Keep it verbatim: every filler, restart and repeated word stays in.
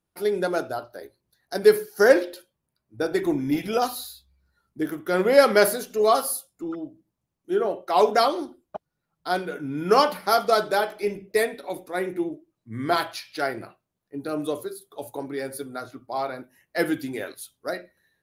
them at that time. And they felt that they could needle us. They could convey a message to us to, you know, cow down and not have that, that intent of trying to match China in terms of its of comprehensive national power and everything else, right?